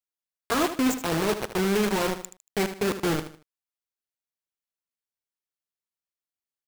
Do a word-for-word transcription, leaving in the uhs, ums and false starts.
Artists are not the only ones affected in